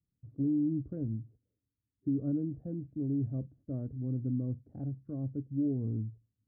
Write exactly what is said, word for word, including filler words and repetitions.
fleeing prince who unintentionally helped start one of the most catastrophic wars